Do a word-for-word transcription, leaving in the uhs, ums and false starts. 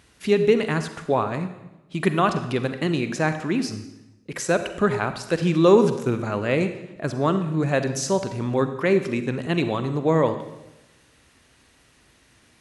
If he had been asked why, he could not have given any exact reason, except perhaps that he loathed the valet as one who had insulted him more gravely than anyone in the world.